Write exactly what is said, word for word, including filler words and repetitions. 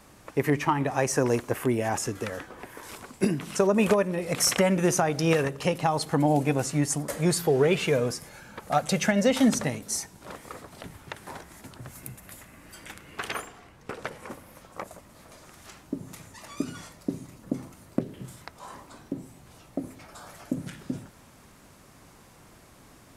if you're trying to isolate the free acid there. So let me go ahead and extend this idea that kcals per mole give us use, useful ratios uh, to transition states.